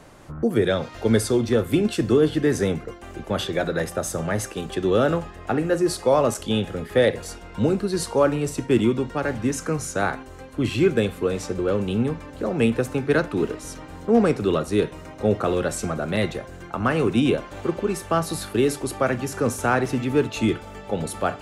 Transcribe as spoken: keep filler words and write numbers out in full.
O verão começou dia vinte e dois de dezembro e com a chegada da estação mais quente do ano, além das escolas que entram em férias, muitos escolhem esse período para descansar, fugir da influência do El Niño que aumenta as temperaturas. No momento do lazer, com o calor acima da média, a maioria procura espaços frescos para descansar e se divertir, como os parques